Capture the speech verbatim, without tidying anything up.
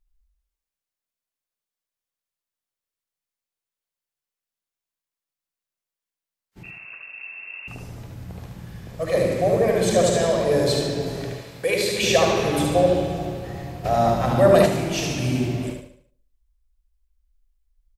Okay, what we're going to discuss now is basic shot principle uh, on where my feet should be